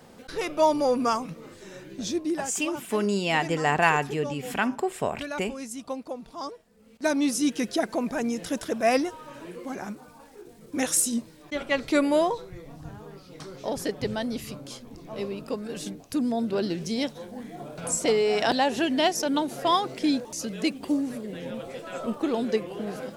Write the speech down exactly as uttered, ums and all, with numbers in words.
Sinfonia della radio di Francoforte. La musique qui accompagne très très belle. Voilà. Merci. Dire quelques mots? Oh, c'était magnifique. Et oui, comme je, tout le monde doit le dire, c'est à la jeunesse un enfant qui se découvre ou que l'on découvre.